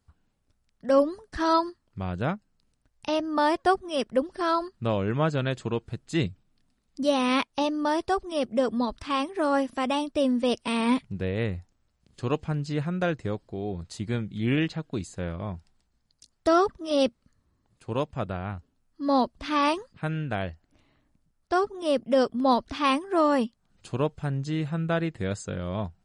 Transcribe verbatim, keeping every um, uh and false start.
Đúng không? 맞아? Em mới tốt nghiệp đúng không? 너 얼마 전에 졸업했지? Dạ, em mới tốt nghiệp được một tháng rồi và đang tìm việc ạ. À. 네, 졸업한 지 한 달 되었고 지금 일 찾고 있어요. tốt nghiệp. 졸업하다. một tháng. 한 달. tốt nghiệp được một tháng rồi. 졸업한 지 한 달이 되었어요.